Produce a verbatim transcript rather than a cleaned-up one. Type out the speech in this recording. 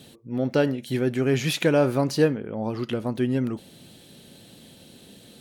montagne qui va durer jusqu'à la vingtième, et on rajoute la vingt et unième, le